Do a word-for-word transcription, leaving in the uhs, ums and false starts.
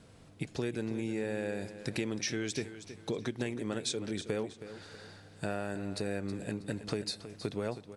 He played in the uh, the game on Tuesday, got a good ninety minutes under his belt, and um, and, and played played well.